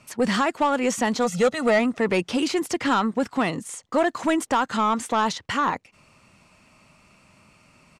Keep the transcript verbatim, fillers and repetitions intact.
With high-quality essentials you'll be wearing for vacations to come with Quince. Go to quince dot com slash pack